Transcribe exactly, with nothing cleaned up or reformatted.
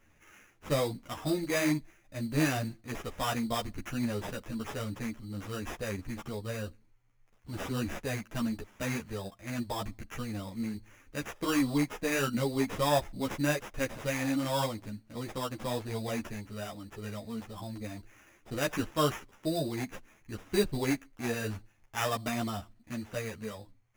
So a home game, and then it's the Fighting Bobby Petrino, September seventeenth with Missouri State, if he's still there. Missouri State coming to Fayetteville and Bobby Petrino. I mean, that's three weeks there, no weeks off. What's next? Texas A and M and Arlington. At least Arkansas is the away team for that one, so they don't lose the home game. So that's your first four weeks. Your fifth week is Alabama in Fayetteville.